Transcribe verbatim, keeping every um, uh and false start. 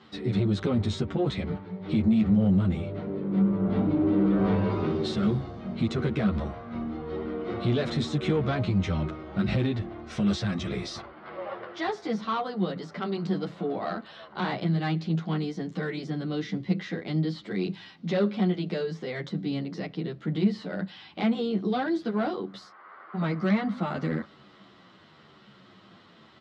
If he was going to support him, he'd need more money. So, he took a gamble. He left his secure banking job and headed for Los Angeles. Just as Hollywood is coming to the fore uh, in the nineteen twenties and thirties in the motion picture industry, Joe Kennedy goes there to be an executive producer, and he learns the ropes. My grandfather